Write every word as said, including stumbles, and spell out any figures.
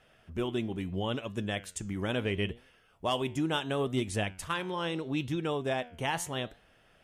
building will be one of the next to be renovated. While we do not know the exact timeline, we do know that Gaslamp